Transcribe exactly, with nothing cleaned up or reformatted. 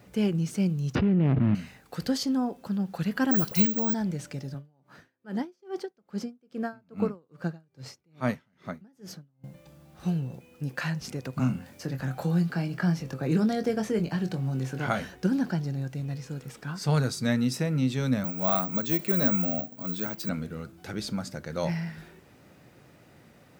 でにせんにじゅうねん、うん、今年のこのこれからの展望なんですけれども、まあ、来週はちょっと個人的なところを伺うとして、うんはいはい、まずその本に関してとか、うん、それから講演会に関してとかいろんな予定がすでにあると思うんですが、はい、どんな感じの予定になりそうですか？そうですね、にせんにじゅうねんは、まあ、じゅうきゅうねんもじゅうはちねんもいろいろ旅しましたけど、え